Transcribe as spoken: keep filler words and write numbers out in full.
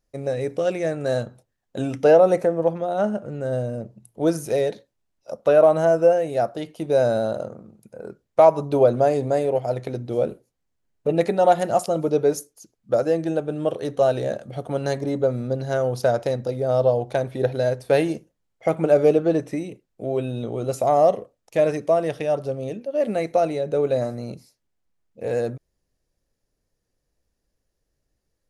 ان ايطاليا ان الطيران اللي كان بنروح معه ان ويز اير. الطيران هذا يعطيك كذا بعض الدول، ما ي- ما يروح على كل الدول. لان كنا رايحين اصلا بودابست، بعدين قلنا بنمر ايطاليا بحكم انها قريبة منها وساعتين طيارة وكان في رحلات، فهي بحكم الافيلابيلتي والاسعار كانت ايطاليا خيار جميل. غير ان ايطاليا دولة يعني آه،